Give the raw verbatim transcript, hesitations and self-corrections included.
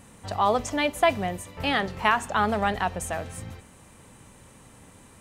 to all of tonight's segments and past On the Run episodes.